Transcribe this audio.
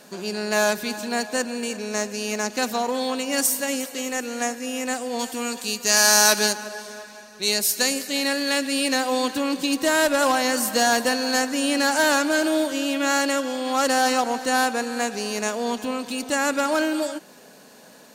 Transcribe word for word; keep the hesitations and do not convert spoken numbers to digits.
إلا فتنة للذين كفروا ليستيقن الذين أوتوا الكتاب ليستيقن الذين أوتوا الكتاب ويزداد الذين آمنوا إيمانا ولا يرتاب الذين أوتوا الكتاب والمؤمنون